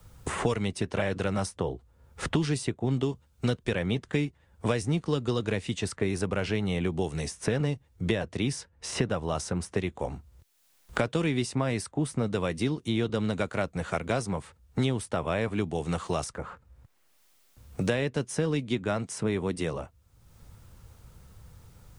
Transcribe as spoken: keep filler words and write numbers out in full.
в форме тетраэдра на стол. В ту же секунду над пирамидкой возникло голографическое изображение любовной сцены Беатрис с седовласым стариком, который весьма искусно доводил ее до многократных оргазмов, не уставая в любовных ласках. Да это целый гигант своего дела.